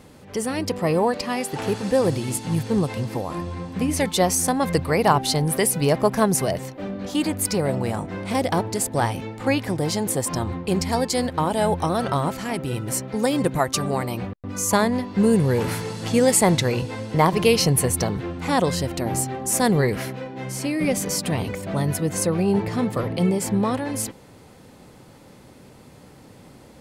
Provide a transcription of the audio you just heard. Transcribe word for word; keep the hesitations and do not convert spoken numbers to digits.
designed to prioritize the capabilities you've been looking for. These are just some of the great options this vehicle comes with: heated steering wheel, head-up display, pre-collision system, intelligent auto on-off high beams, lane departure warning, sun, moon roof, keyless entry, navigation system, paddle shifters, sunroof. Serious strength blends with serene comfort in this modern